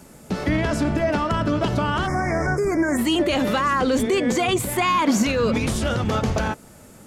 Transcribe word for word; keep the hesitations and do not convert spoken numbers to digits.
E nos intervalos, D J Sérgio. Me chama pra...